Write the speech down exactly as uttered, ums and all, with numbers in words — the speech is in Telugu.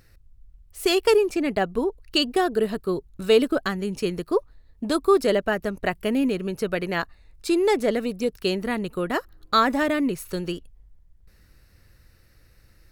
సేకరించిన డబ్బు కిగ్గా గృహకు వెలుగు అందించేందుకు దుకు జలపాతం ప్రక్కనే నిర్మించబడిన చిన్న జలవిద్యుత్ కేంద్రాన్ని కూడా ఆధారాన్నిస్తుంది.